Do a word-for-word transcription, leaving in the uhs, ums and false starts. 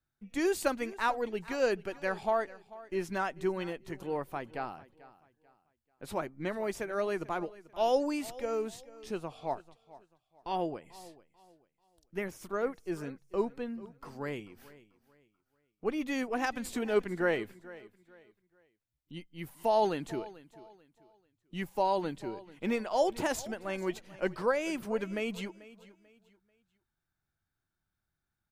do something outwardly good, but their heart is not doing it to glorify God. That's why, remember what I said earlier, the Bible always goes to the heart. Always. Their throat is an open grave. What do you do? What happens to an open grave? You, you fall into it. You fall into it. And in Old Testament language, a grave would have made you